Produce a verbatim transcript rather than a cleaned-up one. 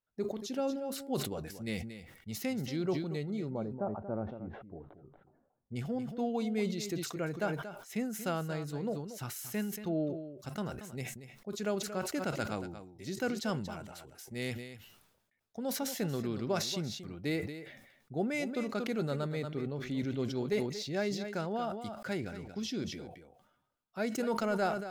で、こちらのスポーツはですね、にせんじゅうろくねんに生まれた新しいスポーツ。日本刀をイメージして作られたセンサー内蔵の殺戦刀、刀ですね。こちらを使って戦うデジタルチャンバラだそうですね。この殺戦のルールはシンプルで、ごメートルかけるななメートルのフィールド上で試合時間はいっかいがろくじゅうびょう。相手の体